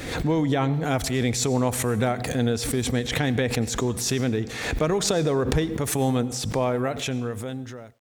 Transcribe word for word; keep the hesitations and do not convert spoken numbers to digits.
Will Young, after getting sawn off for a duck in his first match, came back and scored seventy, but also the repeat performance by Rachin Ravindra.